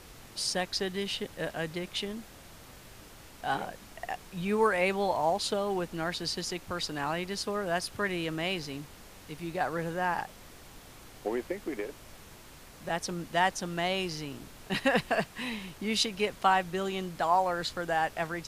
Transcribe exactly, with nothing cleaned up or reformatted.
sex addiction, uh, addiction. Uh, yeah. You were able also with narcissistic personality disorder. That's pretty amazing if you got rid of that. Well, we think we did. That's um, that's amazing. You should get five billion dollars for that every